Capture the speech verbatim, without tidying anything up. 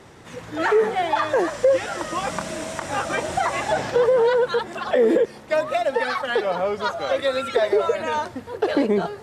Go get him, go, Frank. Go hose this guy. Go get this guy, go.